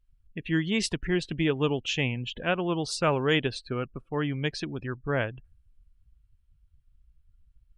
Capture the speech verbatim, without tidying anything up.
If your yeast appears to be a little changed, add a little saleratus to it before you mix it with your bread.